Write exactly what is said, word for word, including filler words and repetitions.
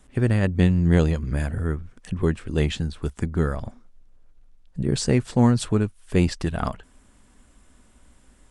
If it had been merely a matter of Edward's relations with the girl, I dare say Florence would have faced it out.